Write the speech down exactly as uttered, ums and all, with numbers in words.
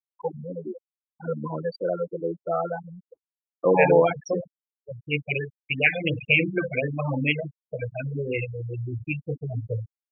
comedia. A lo mejor eso era lo que le gustaba a la gente. O algo. Si, si dan un ejemplo, para él más o menos, tratando de, de, de decir cómo fue.